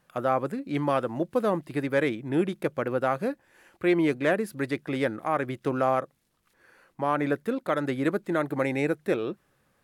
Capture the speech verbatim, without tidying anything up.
அதாவது இம்மாதம் முப்பதாம் திகதி வரை நீடிக்கப்படுவதாக பிரேமியர் கிளாடிஸ் பிரிஜெக்லியன் அறிவித்துள்ளார். மாநிலத்தில் கடந்த இருபத்தி நான்கு மணி நேரத்தில்